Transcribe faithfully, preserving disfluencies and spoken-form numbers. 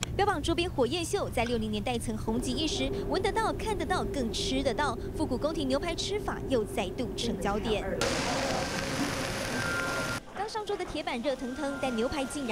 标榜周边火焰秀，在六零年代曾红极一时，闻得到、看得到，更吃得到。复古宫廷牛排吃法又再度成焦点。刚上桌的铁板热腾腾，但牛排竟然